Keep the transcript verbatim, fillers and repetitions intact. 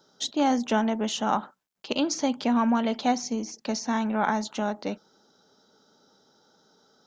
پشتی از جانب شاه که این سکهها مال کسی است که سنگ را از جاده